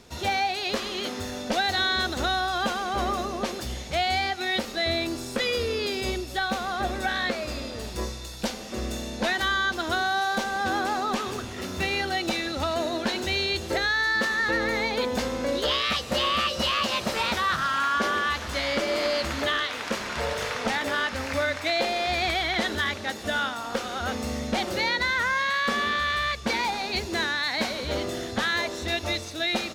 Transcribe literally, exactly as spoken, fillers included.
When I'm home, everything seems all right. When I'm home, feeling you holding me tight. Yeah, yeah, yeah, it's been a hard day's night, and I've been working like a dog. It's been a hard day's night. I should be sleeping.